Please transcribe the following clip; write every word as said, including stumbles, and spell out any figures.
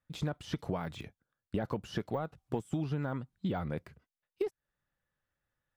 na przykładzie. Jako przykład posłuży nam Janek.